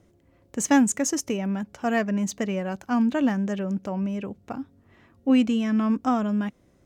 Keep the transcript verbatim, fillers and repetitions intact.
Det svenska systemet har även inspirerat andra länder runt om i Europa och idén om öronmärkt